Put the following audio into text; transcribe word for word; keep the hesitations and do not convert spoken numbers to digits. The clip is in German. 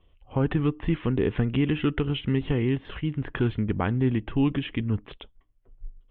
Heute wird sie von der evangelisch-lutherischen Michaelis-Friedenskirchengemeinde liturgisch genutzt.